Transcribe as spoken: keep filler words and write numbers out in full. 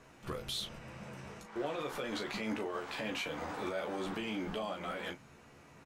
trips. One of the things that came to our attention that was being done in